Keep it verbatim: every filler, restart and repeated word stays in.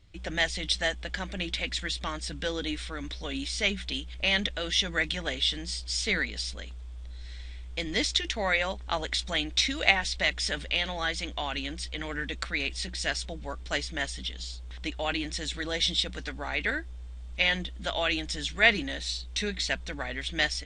The message that the company takes responsibility for employee safety and OSHA regulations seriously. In this tutorial, I'll explain two aspects of analyzing audience in order to create successful workplace messages: the audience's relationship with the writer and the audience's readiness to accept the writer's message.